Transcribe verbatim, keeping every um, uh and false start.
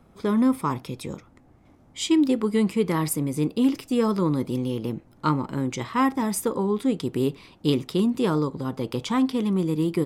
fark ediyor. Şimdi bugünkü dersimizin ilk diyaloğunu dinleyelim. Ama önce her derste olduğu gibi ilkin diyaloglarda geçen kelimeleri